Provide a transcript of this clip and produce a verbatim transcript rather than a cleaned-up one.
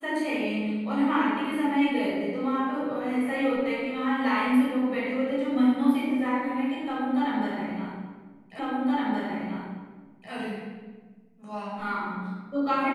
सच है ये। और हम आरती के समय गए थे, तो वहाँ पे अ, ऐसा ही होता है कि वहाँ लाइन से लोग बैठे हुए थे जो महीनों से इंतजार कर रहे हैं कि कब उनका नंबर आएगा, कब उनका नंबर आएगा। अरे वाह। हाँ, तो काफ़ी